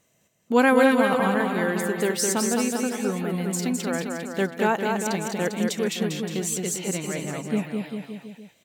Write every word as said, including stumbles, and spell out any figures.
What I really want to honor here is that there's somebody for whom an instinct or a, their gut instinct, their intuition is, is hitting right now. Yeah, yeah, yeah, yeah.